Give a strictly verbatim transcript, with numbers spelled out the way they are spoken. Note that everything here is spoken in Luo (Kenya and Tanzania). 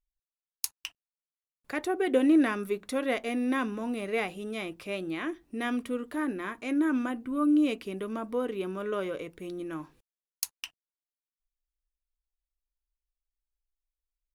Kata obedo ni Nam Victoria en nam mong'ere ahinya e Kenya, Nam Turkana e nam maduong'ie kendo maborie moloyo e pinyno.